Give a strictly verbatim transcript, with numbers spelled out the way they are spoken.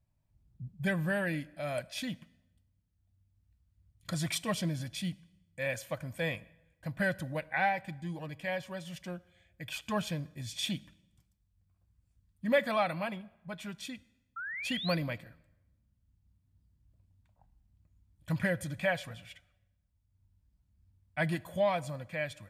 they're very uh, cheap. Because extortion is a cheap ass fucking thing. Compared to what I could do on the cash register, extortion is cheap. You make a lot of money, but you're a cheap, cheap money maker. Compared to the cash register. I get quads on the cash register.